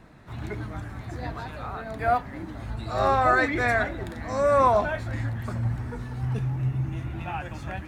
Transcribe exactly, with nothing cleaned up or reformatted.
Yep. Oh, right there. Oh.